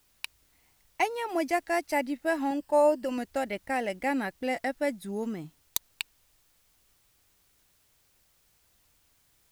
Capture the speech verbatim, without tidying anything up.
Enye modzakatsaɖiƒe xɔŋkɔwo dometɔ ɖeka le Ghana kple eƒe duwo me.